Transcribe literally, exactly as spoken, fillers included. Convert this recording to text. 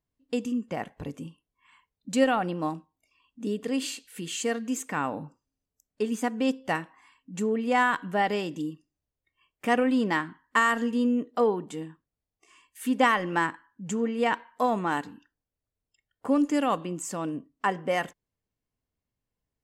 ed interpreti: Geronimo, Dietrich Fischer-Dieskau, Elisabetta Giulia Varedi, Carolina Arlene Auge, Fidalma Giulia Omari, Conte Robinson Alberto,